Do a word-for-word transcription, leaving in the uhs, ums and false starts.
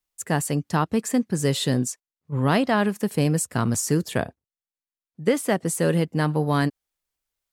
discussing topics and positions right out of the famous Kama Sutra. This episode hit number one